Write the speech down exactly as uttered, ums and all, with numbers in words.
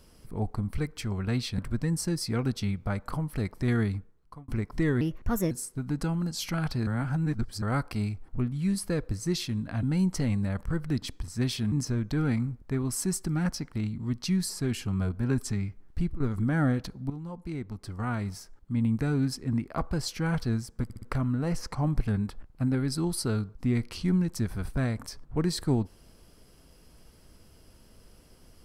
or conflictual relation within sociology by conflict theory. Conflict theory posits that the dominant strata and the hierarchy will use their position and maintain their privileged position. In so doing, they will systematically reduce social mobility. People of merit will not be able to rise, meaning those in the upper stratas become less competent, and there is also the accumulative effect, what is called